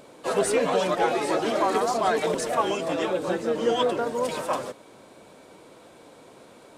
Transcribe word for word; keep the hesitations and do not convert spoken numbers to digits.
Você é bom em casa, você falou, entendeu? O outro, o que que fala?